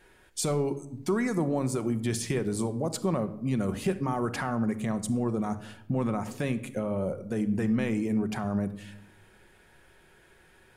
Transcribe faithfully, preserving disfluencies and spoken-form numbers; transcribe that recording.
So three of the ones that we've just hit is what's going to, you know, hit my retirement accounts more than I more than I think uh, they they may in retirement.